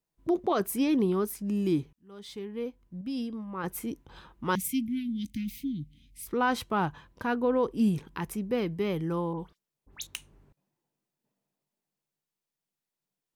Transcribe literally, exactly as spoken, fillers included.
púpọ̀ tí ènìyàn ti lè lọ ṣeré bíi Martinique Waterfall, Splash Park, Kangaroo Hill àti bẹ́ẹ̀ bẹ́ẹ̀ lọ.